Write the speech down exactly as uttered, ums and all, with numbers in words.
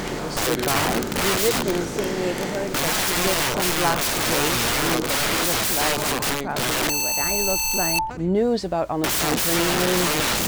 Goodbye. You live in the same neighborhood, but you live some blocks away, and what you look like, you probably knew what I looked like. News about Almost Complete